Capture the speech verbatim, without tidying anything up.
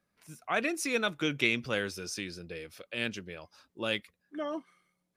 I didn't see enough good game players this season, Dave and Jamil. Like, no.